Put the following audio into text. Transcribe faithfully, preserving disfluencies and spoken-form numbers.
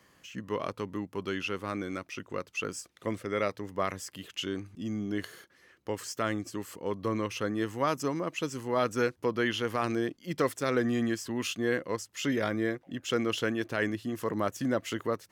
bo a to był podejrzewany na przykład przez konfederatów barskich czy innych powstańców o donoszenie władzom, a przez władzę podejrzewany, i to wcale nie niesłusznie, o sprzyjanie i przenoszenie tajnych informacji, na przykład